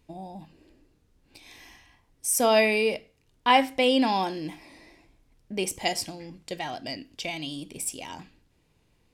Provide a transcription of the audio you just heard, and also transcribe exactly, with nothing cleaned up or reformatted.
more. So I've been on this personal development journey this year,